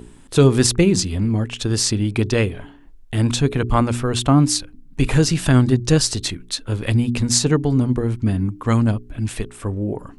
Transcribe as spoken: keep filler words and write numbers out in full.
So Vespasian marched to the city Gadea, and took it upon the first onset, because he found it destitute of any considerable number of men grown up and fit for war.